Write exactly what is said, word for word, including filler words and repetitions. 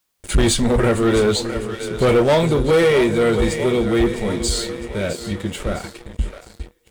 trees or whatever it is. But along the way, there are these little waypoints that you can track.